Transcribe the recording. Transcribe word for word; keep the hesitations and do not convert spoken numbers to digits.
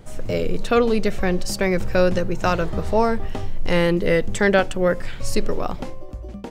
A totally different string of code that we thought of before, and it turned out to work super well.